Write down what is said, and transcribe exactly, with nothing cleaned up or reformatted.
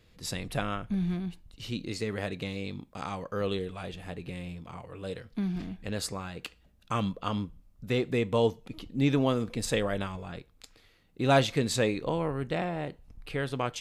at the same time. Mm-hmm. He Xavier had a game an hour earlier. Elijah had a game an hour later. Mm-hmm. And it's like I'm I'm they they both neither one of them can say right now like Elijah couldn't say, oh, our dad cares about